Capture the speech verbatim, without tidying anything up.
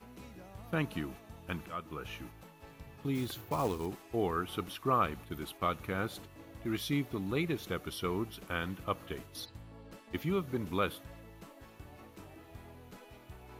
Thank you, and God bless you. Please follow or subscribe to this podcast to receive the latest episodes and updates. If you have been blessed